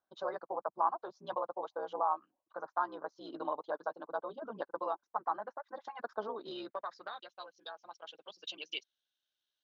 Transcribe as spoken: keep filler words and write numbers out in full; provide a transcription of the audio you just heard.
человек какого-то плана, то есть не было такого, что я жила в Казахстане, в России и думала, вот я обязательно куда-то уеду. Нет, это было спонтанное достаточно решение, так скажу, и попав сюда, я стала себя сама спрашивать вопросы, зачем я здесь.